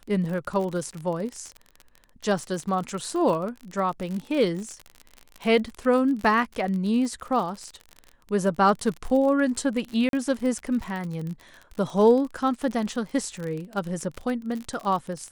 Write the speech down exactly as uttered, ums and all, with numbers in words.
in her coldest voice, just as Montresor, dropping his, head thrown back and knees crossed, was about to pour into the ears of his companion the whole confidential history of his appointment to office